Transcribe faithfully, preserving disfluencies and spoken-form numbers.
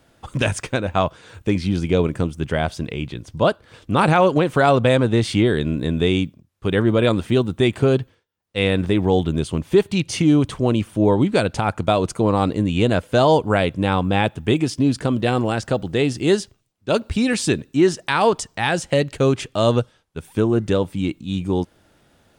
That's kind of how things usually go when it comes to the drafts and agents. But not how it went for Alabama this year, and, and they put everybody on the field that they could, and they rolled in this one. fifty-two twenty-four. We've got to talk about what's going on in the N F L right now, Matt. The biggest news coming down the last couple of days is Doug Peterson is out as head coach of the Philadelphia Eagles.